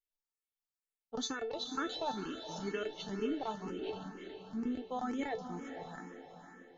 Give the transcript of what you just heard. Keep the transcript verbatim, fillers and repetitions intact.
مشوش نخواهید زیرا چنین بهانهای میباید گفته هم.